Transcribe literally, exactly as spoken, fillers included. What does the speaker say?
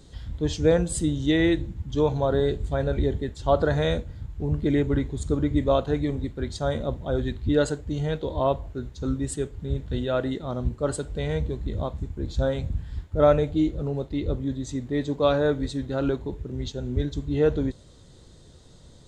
तो स्टूडेंट्स, ये जो हमारे फाइनल ईयर के छात्र हैं उनके लिए बड़ी खुशखबरी की बात है कि उनकी परीक्षाएं अब आयोजित की जा सकती हैं। तो आप जल्दी से अपनी तैयारी आरंभ कर सकते हैं, क्योंकि आपकी परीक्षाएं कराने की अनुमति अब यूजीसी दे चुका है, विश्वविद्यालय को परमिशन मिल चुकी है। तो